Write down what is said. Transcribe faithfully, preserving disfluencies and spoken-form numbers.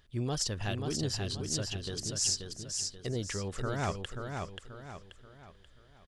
You must have had witnesses with such a business, and they drove her out.